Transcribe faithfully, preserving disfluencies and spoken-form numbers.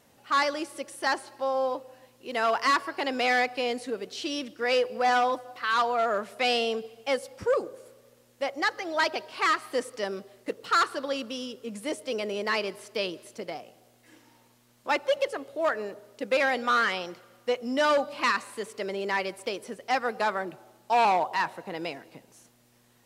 highly successful, you know, African Americans who have achieved great wealth, power, or fame as proof that nothing like a caste system could possibly be existing in the United States today. Well, I think it's important to bear in mind that no caste system in the United States has ever governed all African Americans.